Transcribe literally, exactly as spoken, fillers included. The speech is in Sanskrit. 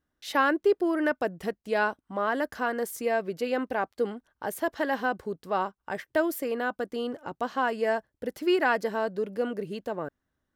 शान्तिपूर्णपद्धत्या मालखानस्य विजयं प्राप्तुम् असफलः भूत्वा, अष्टौ सेनापतीन् अपहाय पृथ्वीराजः दुर्गं गृहीतवान्।